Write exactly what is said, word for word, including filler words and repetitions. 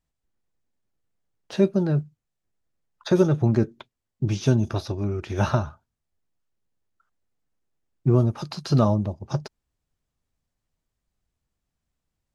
최근에, 최근에 본 게 미션 임파서블이라, 이번에 파트 투 나온다고, 파트